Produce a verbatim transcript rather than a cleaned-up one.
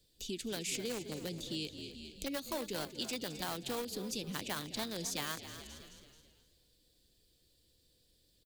提出了十六个问题，但是后者一直等到州总检察长张乐霞